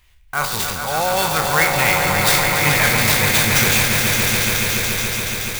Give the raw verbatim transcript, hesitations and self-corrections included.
Apples of all the great names in Evolution.